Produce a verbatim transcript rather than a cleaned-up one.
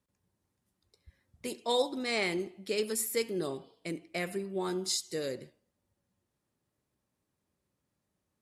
The old man gave a signal, and everyone stood.